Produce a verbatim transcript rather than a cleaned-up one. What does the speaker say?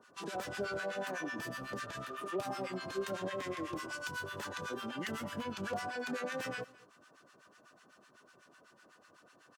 Just a land flying through the haze, and you could ride it.